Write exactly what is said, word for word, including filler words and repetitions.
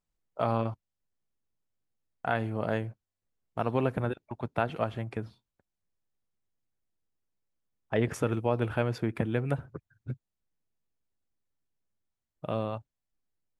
اه. ايوه ايوه. ما انا بقول لك انا دايما كنت عاشقه عشان كده. هيكسر البعد الخامس ويكلمنا. اه.